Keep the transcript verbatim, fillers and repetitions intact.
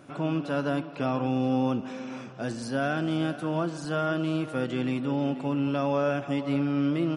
لعلكم تذكرون الزانية والزاني فاجلدوا كل واحد منهما